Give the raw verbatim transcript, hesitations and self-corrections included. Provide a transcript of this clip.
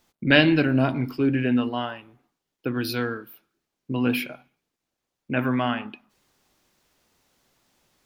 Men that are not included in the line, the reserve, militia. Never mind.